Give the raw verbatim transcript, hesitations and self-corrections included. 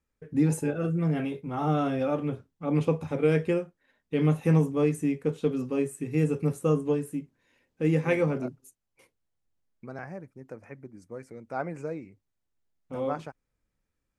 دي بس لازما يعني معاها يا قرن قرن شطة حراقة كده، يا إما طحينة سبايسي، كاتشب سبايسي، هي ذات نفسها سبايسي، أي حاجة امم وهدوس. ما انا عارف ان انت بتحب السبايسي وانت عامل زيي. انا اه. بعشق